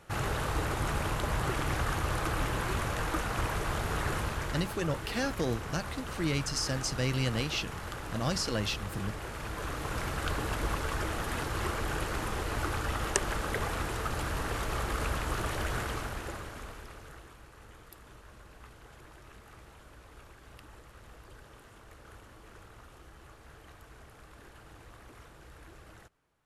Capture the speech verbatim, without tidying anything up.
And if we're not careful, that can create a sense of alienation and isolation from the